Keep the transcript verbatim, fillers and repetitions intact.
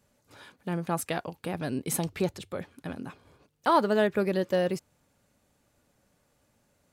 Lärde mig franska och även i Sankt Petersburg en vända. Ja, det var där du pluggade lite rysk.